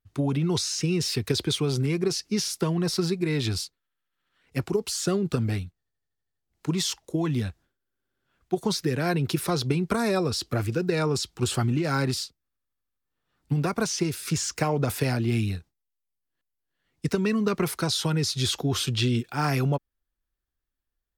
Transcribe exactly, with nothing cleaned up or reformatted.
por inocência que as pessoas negras estão nessas igrejas. É por opção também, por escolha, por considerarem que faz bem para elas, para a vida delas, para os familiares. Não dá para ser fiscal da fé alheia. E também não dá para ficar só nesse discurso de ah, é uma